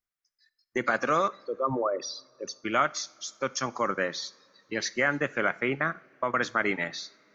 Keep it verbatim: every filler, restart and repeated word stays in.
De patró, tothom ho és; els pilots, tots són corders; i els que han de fer la feina, pobres mariners.